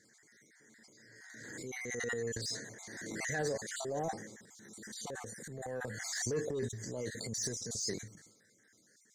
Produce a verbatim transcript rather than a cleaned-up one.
is it has a lot sort of more liquid-like consistency.